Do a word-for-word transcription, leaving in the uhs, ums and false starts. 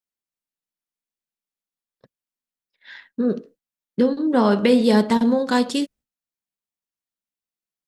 Ừ, đúng rồi, bây giờ tao muốn coi chiếc